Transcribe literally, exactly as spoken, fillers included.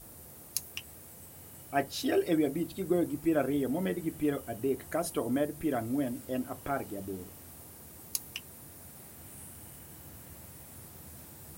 achiel ewi abich kigoyo gi piero ariyo momed gi piero adek kasto omed piero ang'wen en apar gi aboro.